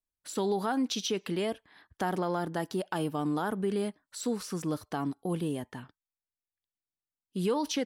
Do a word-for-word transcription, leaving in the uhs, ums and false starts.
Солуған чечеклер, тарлалардаки айванлар біле сусызлықтан олеята. Йол